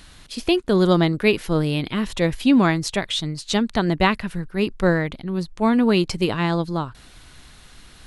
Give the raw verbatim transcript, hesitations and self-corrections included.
She thanked the little men gratefully, and after a few more instructions, jumped on the back of her great bird and was borne away to the Isle of Loch.